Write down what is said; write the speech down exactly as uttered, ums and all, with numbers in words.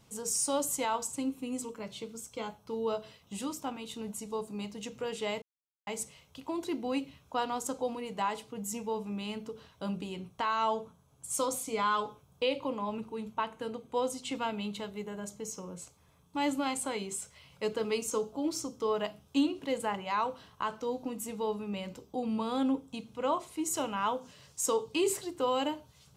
social sem fins lucrativos que atua justamente no desenvolvimento de projetos que contribuem com a nossa comunidade para o desenvolvimento ambiental, social, econômico, impactando positivamente a vida das pessoas. Mas não é só isso. Eu também sou consultora empresarial, atuo com desenvolvimento humano e profissional, sou escritora